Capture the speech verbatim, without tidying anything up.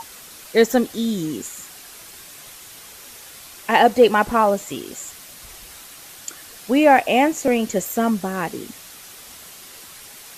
There's some ease. I update my policies. We are answering to somebody.